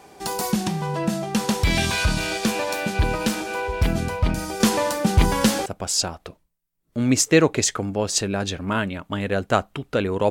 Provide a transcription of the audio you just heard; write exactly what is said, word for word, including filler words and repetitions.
Passato. Un mistero che sconvolse la Germania, ma in realtà tutta l'Europa